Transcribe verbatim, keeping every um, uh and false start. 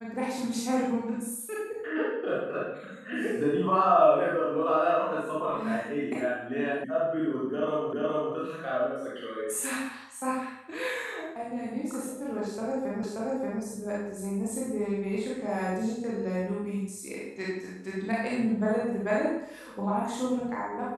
ما اجرحش مشاعرهم بس. ده دي بقى نقدر نقول عليها روح السفر الحقيقية يعني، اللي هي تهبِّل وتجرّب وتجرّب وتضحك على نَفْسك شوية. صح، صح. أنا نِفْسي أسافر وأشتغل في نفس الوقت زي الناس اللي بيعيشوا كdigital nomads ت ت تتنقل من بلد لبلد ومعاك شغلك على اللاب